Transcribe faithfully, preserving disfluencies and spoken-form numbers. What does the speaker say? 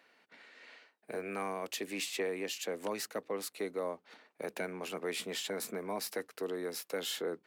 No oczywiście jeszcze Wojska Polskiego, ten można powiedzieć nieszczęsny mostek, który jest też